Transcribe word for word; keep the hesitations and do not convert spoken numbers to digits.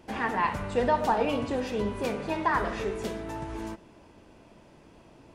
看来觉得怀孕就是一件天大的事情。